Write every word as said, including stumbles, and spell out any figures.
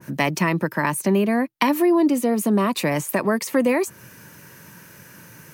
Bedtime procrastinator? Everyone deserves a mattress that works for their